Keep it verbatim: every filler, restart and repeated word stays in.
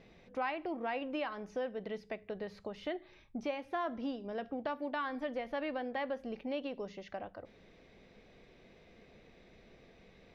Try to right the answer with respect to this question. जैसा भी मतलब टूटा फूटा आंसर जैसा भी बनता है बस लिखने की कोशिश करा करो।